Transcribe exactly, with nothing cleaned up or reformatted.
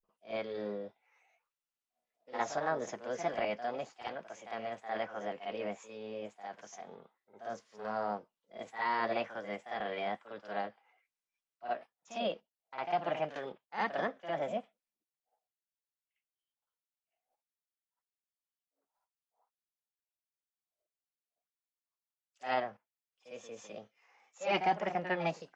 el, la zona donde se produce el reggaetón mexicano, pues sí también está lejos del Caribe, sí está pues en, entonces pues no, está lejos de esta realidad cultural. Por, sí, acá por ejemplo, ah, perdón, ¿qué vas a decir? Claro, sí, sí, sí. Sí, acá por ejemplo en México,